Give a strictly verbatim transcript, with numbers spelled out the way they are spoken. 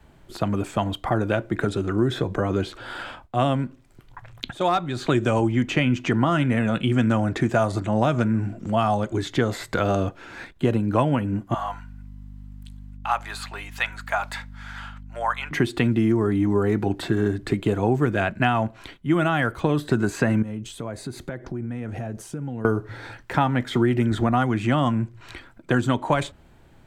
some of the films part of that because of the Russo brothers. Um, so obviously, though, you changed your mind, and even though in two thousand eleven, while it was just uh, getting going, um, obviously things got more interesting to you, or you were able to to get over that. Now, you and I are close to the same age, so I suspect we may have had similar comics readings when I was young. There's no question